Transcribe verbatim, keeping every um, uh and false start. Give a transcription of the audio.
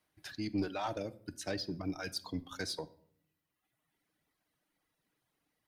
Getriebene Lader bezeichnet man als Kompressor.